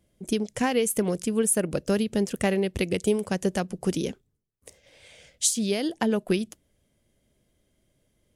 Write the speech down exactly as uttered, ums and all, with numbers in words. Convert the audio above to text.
Timp care este motivul sărbătorii pentru care ne pregătim cu atâta bucurie. Și el a locuit